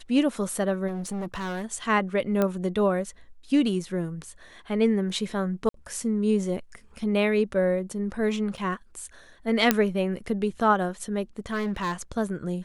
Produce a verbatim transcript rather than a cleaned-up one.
beautiful set of rooms in the palace had written over the doors, "Beauty's Rooms," and in them she found books and music, canary birds and Persian cats, and everything that could be thought of to make the time pass pleasantly.